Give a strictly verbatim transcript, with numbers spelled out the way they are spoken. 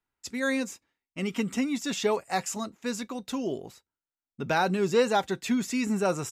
experience, and he continues to show excellent physical tools. The bad news is, after two seasons as a